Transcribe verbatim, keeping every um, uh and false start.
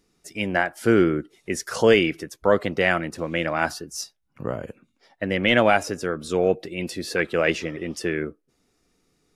in that food is cleaved. It's broken down into amino acids. Right. And the amino acids are absorbed into circulation, into